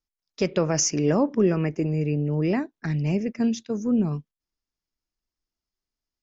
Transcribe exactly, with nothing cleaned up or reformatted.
και το Βασιλόπουλο με την Ειρηνούλα ανέβηκαν στο βουνό.